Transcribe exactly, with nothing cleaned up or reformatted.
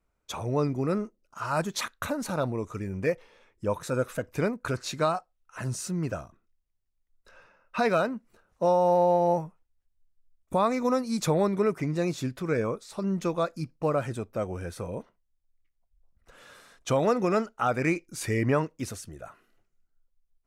정원군은 아주 착한 사람으로 그리는데 역사적 팩트는 그렇지가 않습니다. 하여간 어... 광희군은 이 정원군을 굉장히 질투를 해요. 선조가 이뻐라 해줬다고 해서. 정원군은 아들이 세 명 있었습니다.